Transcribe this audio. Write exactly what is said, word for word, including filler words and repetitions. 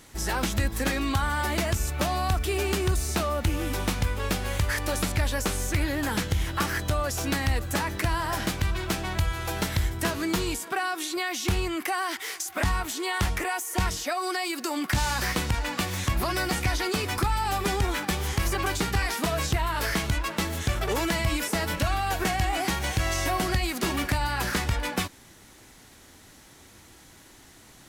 завжди тримає спокій у собі. Хтось скаже сильна, а хтось не така. Та в ній справжня жінка, справжня краса, що у неї в думках. Вона не скаже нікому, все прочитаєш в очах. У неї все добре, що у неї в думках.